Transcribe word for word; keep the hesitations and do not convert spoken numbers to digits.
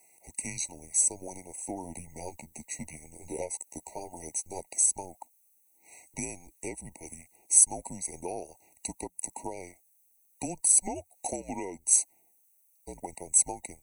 Occasionally, someone in authority mounted the tribune and asked the comrades not to smoke. Then everybody, smokers and all, took up the cry, "Don't smoke, comrades!" and went on smoking.